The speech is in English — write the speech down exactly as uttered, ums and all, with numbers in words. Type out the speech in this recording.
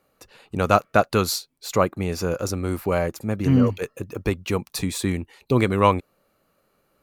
you know, that that does strike me as a as a move where it's maybe a mm. little bit a, a big jump too soon. Don't get me wrong.